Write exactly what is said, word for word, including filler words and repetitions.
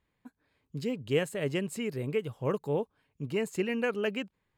ᱡᱮ gas agency ᱨᱮᱸᱜᱮᱡ ᱦᱚᱲ ᱠᱚ ᱜᱮᱥ ᱥᱤᱞᱤᱱᱰᱟᱨ ᱞᱟᱹᱜᱤᱫ